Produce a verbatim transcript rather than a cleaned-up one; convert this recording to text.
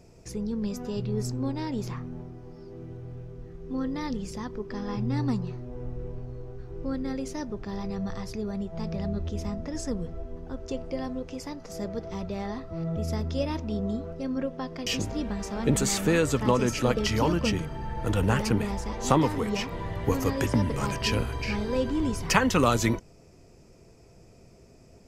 Senyum misterius Mona Lisa. Mona Lisa bukanlah namanya. Mona Lisa bukanlah nama asli wanita dalam lukisan tersebut. Objek dalam lukisan tersebut adalah Lisa Gherardini yang merupakan istri bangsawan into spheres of knowledge like geology and anatomy, some of which were forbidden by the church. Tantalizing